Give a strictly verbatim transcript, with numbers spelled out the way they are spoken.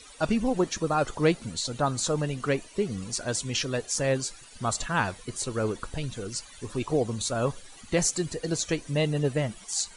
A people which without greatness have done so many great things, as Michelet says, must have its heroic painters, if we call them so, destined to illustrate men and events,